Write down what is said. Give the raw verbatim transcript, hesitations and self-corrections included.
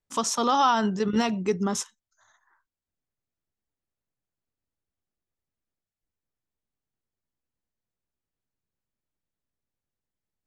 مفصلاها عند منجد مثلا.